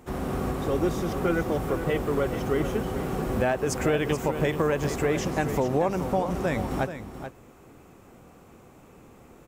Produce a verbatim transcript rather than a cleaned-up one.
So this is critical for paper registration? That is critical for paper registration and for one important thing. I think.